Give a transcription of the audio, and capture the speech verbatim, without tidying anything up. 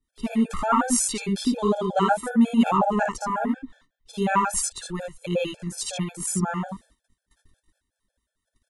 Can you promise to keep a little love for me all that time? He asked with a constrained smile.